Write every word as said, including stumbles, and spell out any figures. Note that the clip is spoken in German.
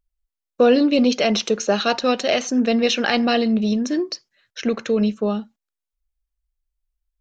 „Wollen wir nicht ein Stück Sachertorte essen, wenn wir schon einmal in Wien sind?“, schlug Toni vor.